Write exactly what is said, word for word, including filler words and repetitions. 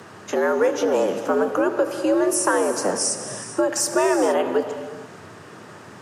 originated from a group of human scientists who experimented with